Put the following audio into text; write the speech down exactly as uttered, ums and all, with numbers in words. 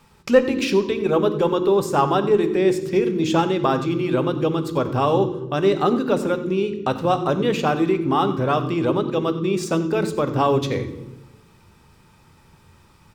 Athletic shooting રમતગમતો સામાન્ય રીતે સ્થિર નિશાનેબાજીની રમતગમત સ્પર્ધાઓ અને અંગકસરતની અથવા અન્ય શારીરિક માંગ ધરાવતી રમતગમતની સંકર સ્પર્ધાઓ છે.